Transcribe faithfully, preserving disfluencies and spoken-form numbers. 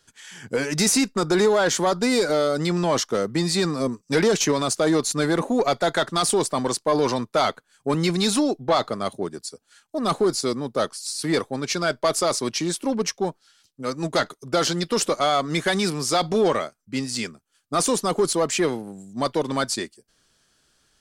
Действительно, доливаешь воды э, немножко, бензин э, легче, он остается наверху, а так как насос там расположен так, он не внизу бака находится, он находится, ну так, сверху, он начинает подсасывать через трубочку, э, ну как, даже не то что, а механизм забора бензина. Насос находится вообще в моторном отсеке.